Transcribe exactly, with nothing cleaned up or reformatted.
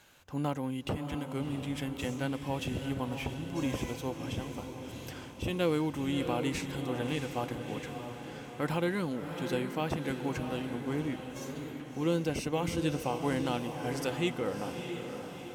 同那种以天真的革命精神简单地抛弃以往的全部历史的做法相反，现代唯物主义把历史看作人类的发展过程，而它的任务就在于发现这个过程的一个规律。无论在十八世纪的法国人那里，还是在黑格尔那里，